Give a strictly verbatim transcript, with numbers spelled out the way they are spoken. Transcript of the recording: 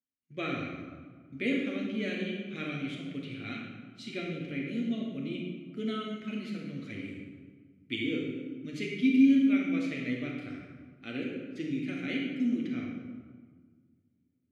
बा बे फालांगियारि भारानि सम्पथिहा सिगांनिफ्रायनो मावख'नि गोनां फार्निचार दंखायो। बेयो मोनसे गिदिर रां बासायनाय बाथ्रा आरो जोंनि थाखाय गोमोथाव।